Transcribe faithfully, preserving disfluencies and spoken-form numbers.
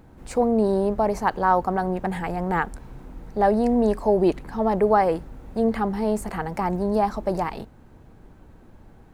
ช่วงนี้บริษัทเรากำลังมีปัญหาอย่างหนักแล้วยิ่งมีโควิดเข้ามาด้วยยิ่งทำให้สถานการณ์ยิ่งแย่เข้าไปใหญ่